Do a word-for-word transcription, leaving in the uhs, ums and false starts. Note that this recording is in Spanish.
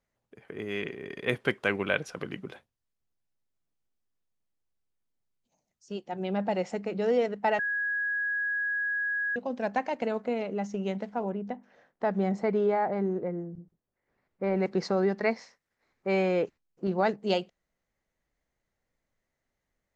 Eh, espectacular esa película. Sí, también me parece que yo de- para Contraataca creo que la siguiente favorita también sería el, el, el episodio tres. Eh, igual, y hay